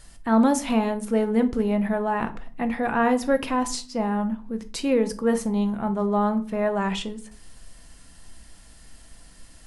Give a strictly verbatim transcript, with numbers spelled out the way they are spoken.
Alma's hands lay limply in her lap, and her eyes were cast down, with tears glistening on the long fair lashes.